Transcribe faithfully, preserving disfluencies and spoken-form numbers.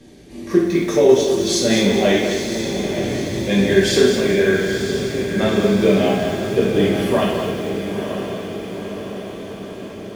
Pretty close to the same height, and you're certainly there, none of them gonna hit the front